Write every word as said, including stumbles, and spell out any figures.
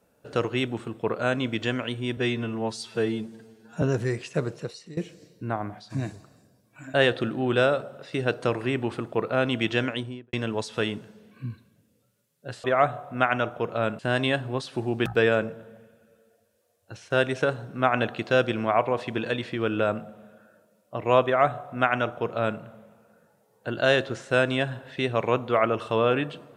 الترغيب في القرآن بجمعه بين الوصفين. هذا في كتاب التفسير. نعم أحسن. آية الأولى فيها الترغيب في القرآن بجمعه بين الوصفين. السابعة معنى القرآن. الثانية وصفه بالبيان. الثالثة معنى الكتاب المعرف بالألف واللام. الرابعة معنى القرآن. الآية الثانية فيها الرد على الخوارج